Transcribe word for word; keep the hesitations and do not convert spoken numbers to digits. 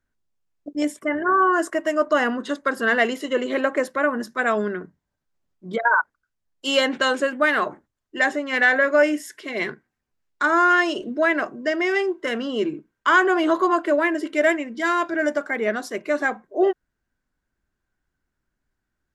Y es que no, es que tengo todavía muchas personas en la lista. Y yo le dije, lo que es para uno es para uno. Ya. Y entonces, bueno, la señora luego dice que, ay, bueno, deme veinte mil. Ah, no, me dijo como que, bueno, si quieren ir ya, pero le tocaría no sé qué, o sea, un